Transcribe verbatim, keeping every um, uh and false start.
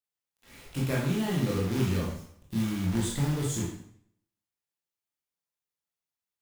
que camina en orgullo y buscando su